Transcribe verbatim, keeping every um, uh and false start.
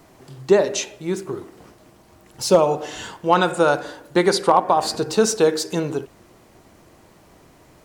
ditch youth group. So one of the biggest drop-off statistics in the